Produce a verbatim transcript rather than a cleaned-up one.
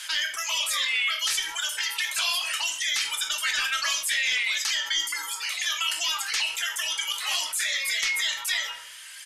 I ain't promoting. Revolution with a big guitar. Oh yeah, you was in the way down the road. Get me music, yeah, my ones. Okay, road, it was rotating.